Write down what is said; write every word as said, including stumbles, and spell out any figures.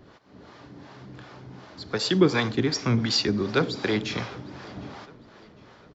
Спасибо за интересную беседу, до встречи!